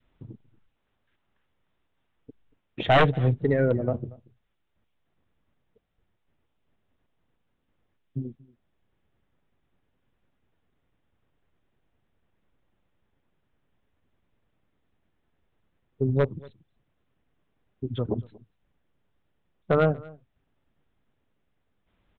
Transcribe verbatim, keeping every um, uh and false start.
مش عارف انت فهمتني قوي ولا لا. بالظبط. بالظبط. تمام.